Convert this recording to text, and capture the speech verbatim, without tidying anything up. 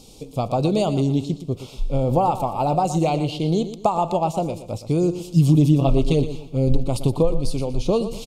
Enfin, pas de merde, mais une équipe... Euh, voilà, enfin, à la base, il est allé chez Nip par rapport à sa meuf, parce qu'il voulait vivre avec elle, euh, donc à Stockholm et ce genre de choses.